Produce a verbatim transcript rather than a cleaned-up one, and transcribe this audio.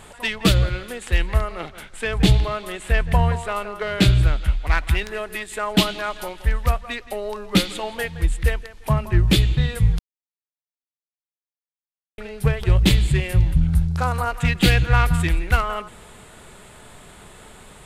The world, me say man, say woman, me say boys and girls. When I tell you this, I wanna come fi rock the whole world. So make me step on the rhythm where you is him. Call out the dreadlocks him not.